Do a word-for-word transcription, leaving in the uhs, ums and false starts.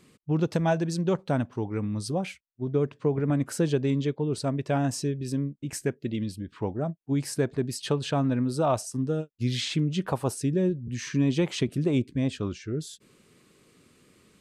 Burada temelde bizim dört tane programımız var. Bu dört program hani kısaca değinecek olursam bir tanesi bizim X-Lab dediğimiz bir program. Bu X-Lab'le biz çalışanlarımızı aslında girişimci kafasıyla düşünecek şekilde eğitmeye çalışıyoruz.